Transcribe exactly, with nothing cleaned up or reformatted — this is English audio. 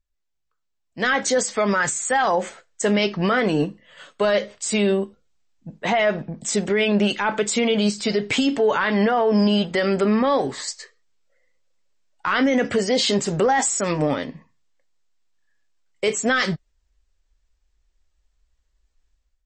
not just for myself to make money, but to have, to bring the opportunities to the people I know need them the most. I'm in a position to bless someone. It's not